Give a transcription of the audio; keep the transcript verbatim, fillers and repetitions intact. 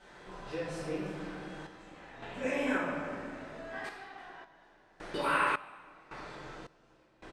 Jesse. Bam! Wow!